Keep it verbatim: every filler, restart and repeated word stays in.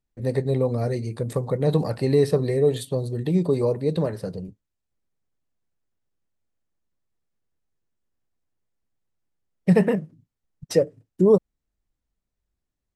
कितने कितने लोग आ रहे हैं ये कंफर्म करना है। तुम अकेले ये सब ले रहे हो रिस्पॉन्सिबिलिटी की, कोई और भी है तुम्हारे साथ अभी? अच्छा। तू